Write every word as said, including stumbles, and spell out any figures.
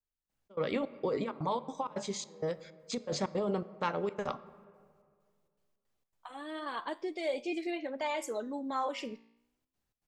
了，因为我养猫的话，其实基本上没有那么大的味道。啊啊，对对，这就是为什么大家喜欢撸猫，是不是？